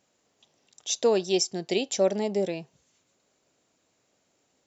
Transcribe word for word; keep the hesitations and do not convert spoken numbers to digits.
что есть внутри черной дыры